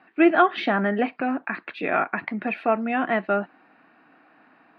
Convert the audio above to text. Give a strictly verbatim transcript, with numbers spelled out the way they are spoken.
Roedd Osian yn licio actio ac yn perfformio efo